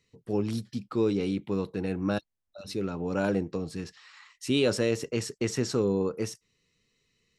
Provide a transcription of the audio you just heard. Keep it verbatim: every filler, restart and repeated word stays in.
político y ahí puedo tener más espacio laboral. Entonces, sí, o sea, es, es, es eso, es